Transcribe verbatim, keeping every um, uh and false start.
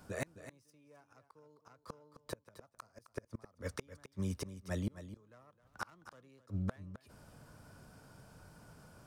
الإندونيسية أكل أكل تتلقى استثمار بقيمة مئتين مليون دولار عن طريق بنك